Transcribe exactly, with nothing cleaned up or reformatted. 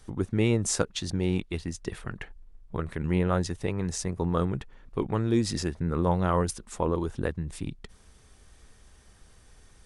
With me and such as me, it is different. One can realize a thing in a single moment, but one loses it in the long hours that follow with leaden feet.